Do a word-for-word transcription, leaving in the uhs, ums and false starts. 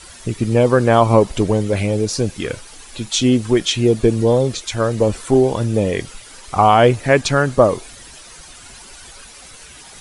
He could never now hope to win the hand of Cynthia, to achieve which he had been willing to turn both fool and knave. Ay, had turned both.